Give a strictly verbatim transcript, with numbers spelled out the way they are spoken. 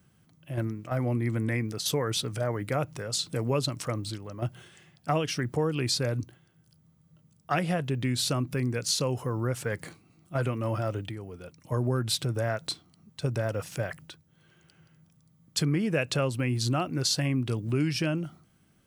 and I won't even name the source of how he got this. It wasn't from Zulema. Alex reportedly said, I had to do something that's so horrific, I don't know how to deal with it, or words to that to that effect. To me, that tells me he's not in the same delusion